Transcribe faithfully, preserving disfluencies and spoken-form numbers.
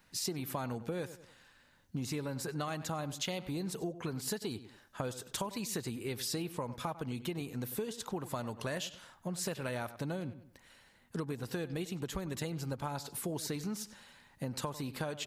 semi-final berth. New Zealand's nine times champions Auckland City host Toti City F C from Papua New Guinea in the first quarter-final clash on Saturday afternoon. It'll be the third meeting between the teams in the past four seasons, and Toti coach